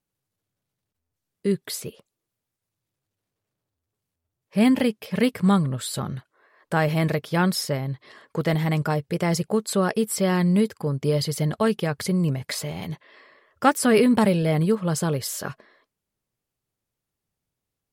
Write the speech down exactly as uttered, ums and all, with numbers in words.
Yksi. Henrik Rick Magnusson, tai Henrik Janssen, kuten hänen kai pitäisi kutsua itseään nyt, kun tiesi sen oikeaksi nimekseen, katsoi ympärilleen juhlasalissa,